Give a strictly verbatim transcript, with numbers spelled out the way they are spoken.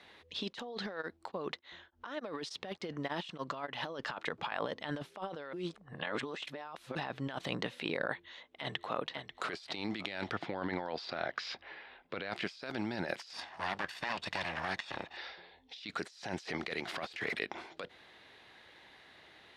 He told her, quote, "I'm a respected National Guard helicopter pilot and the father of have nothing to fear," end quote. End quote. Christine began performing oral sex, but after seven minutes, Robert failed to get an erection. She could sense him getting frustrated, but